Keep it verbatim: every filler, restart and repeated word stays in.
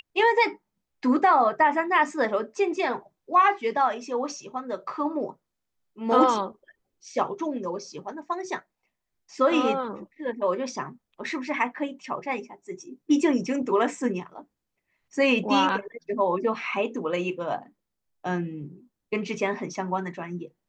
因为在读到大三大四的时候，渐渐挖掘到一些我喜欢的科目，某几个小众的我喜欢的方向，所以这个时候我就想，我是不是还可以挑战一下自己？毕竟已经读了四年了，所以第一年的时候我就还读了一个，嗯，跟之前很相关的专业。